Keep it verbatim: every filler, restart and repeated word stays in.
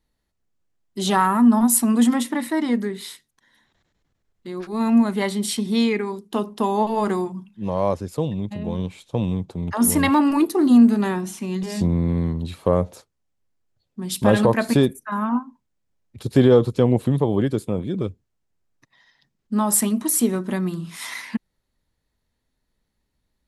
Já, nossa, um dos meus preferidos. Eu amo A Viagem de Chihiro, Totoro. Nossa, eles são muito bons. São muito, É um muito cinema bons. muito lindo, né? Assim, ele é... Sim, de fato. Mas Mas parando qual pra que você. pensar, Tu teria, tu tem algum filme favorito assim na vida? nossa, é impossível pra mim.